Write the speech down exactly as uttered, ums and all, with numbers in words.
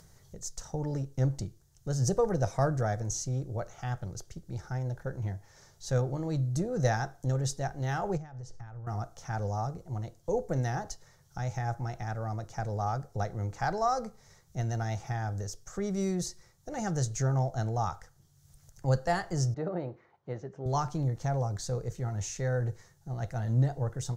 It's totally empty. Let's zip over to the hard drive and see what happened. Let's peek behind the curtain here. So when we do that, notice that now we have this Adorama catalog. And when I open that, I have my Adorama catalog, Lightroom catalog, and then I have this previews, then I have this journal and lock. What that is doing is it's locking your catalog. So if you're on a shared, like on a network or something,